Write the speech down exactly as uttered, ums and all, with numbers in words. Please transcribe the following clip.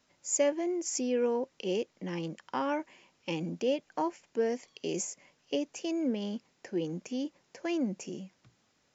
seven zero eight nine R and date of birth is eighteen May twenty twenty.